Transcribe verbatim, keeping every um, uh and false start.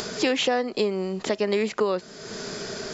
tuition in secondary school